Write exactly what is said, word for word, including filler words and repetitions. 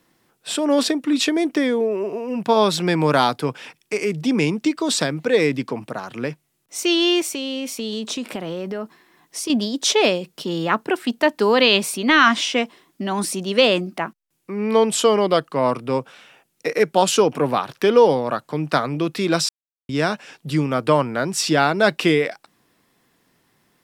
Sono semplicemente un, un po' smemorato e, e dimentico sempre di comprarle. Sì, sì, sì, ci credo. Si dice che approfittatore si nasce, non si diventa. Non sono d'accordo e, e posso provartelo raccontandoti la storia di una donna anziana che